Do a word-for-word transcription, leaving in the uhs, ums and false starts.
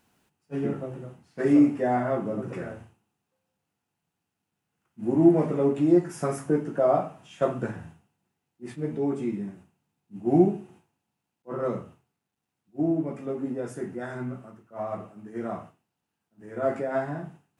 सही और गलत, सही क्या है और गलत क्या है। गुरु मतलब कि एक संस्कृत का शब्द है, इसमें दो चीजें हैं, गु और र। गु मतलब कि जैसे गहन, अंधकार, अंधेरा। अंधेरा क्या है?